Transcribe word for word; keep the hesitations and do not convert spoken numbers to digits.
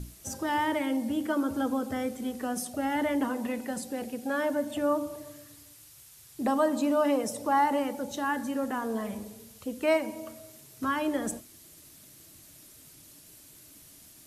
square and B का मतलब होता है थ्री का स्क्वायर एंड हंड्रेड का स्क्वायर कितना है बच्चों, डबल जीरो है, स्क्वायर है तो चार जीरो डालना है, ठीक है, माइनस